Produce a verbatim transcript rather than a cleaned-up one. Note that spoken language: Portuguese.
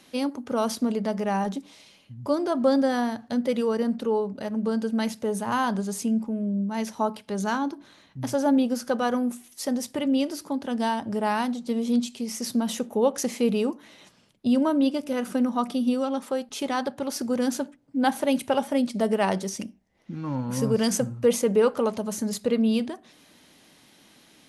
tempo próximo ali da grade. Quando a banda anterior entrou, eram bandas mais pesadas, assim, com mais rock pesado, essas amigas acabaram sendo espremidas contra a grade, teve gente que se machucou, que se feriu, e uma amiga que foi no Rock in Rio, ela foi tirada pelo segurança na frente, pela frente da grade, assim. O segurança Nossa. percebeu que ela estava sendo espremida